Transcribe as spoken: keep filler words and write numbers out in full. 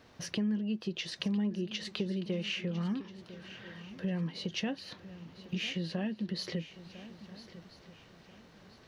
энергетически, магически вредящие вам, прямо сейчас исчезают без следа.